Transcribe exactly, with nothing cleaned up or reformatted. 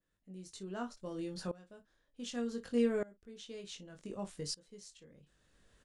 In these two last volumes, however, he shows a clearer appreciation of the office of history.